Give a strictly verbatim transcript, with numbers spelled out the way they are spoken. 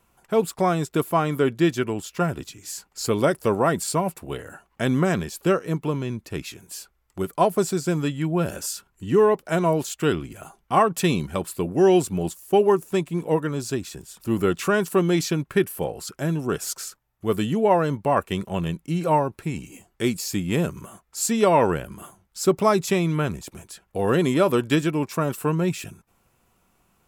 helps clients define their digital strategies, select the right software, and manage their implementations. With offices in the U S, Europe, and Australia, our team helps the world's most forward-thinking organizations through their transformation pitfalls and risks. Whether you are embarking on an E R P, H C M, C R M, supply chain management, or any other digital transformation,